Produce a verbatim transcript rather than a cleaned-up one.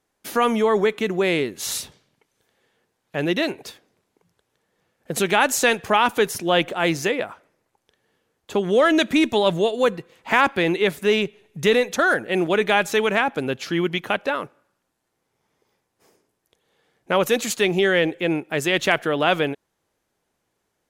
from your wicked ways. And they didn't. And so God sent prophets like Isaiah to warn the people of what would happen if they didn't turn. And what did God say would happen? The tree would be cut down. Now, what's interesting here in, in Isaiah chapter eleven,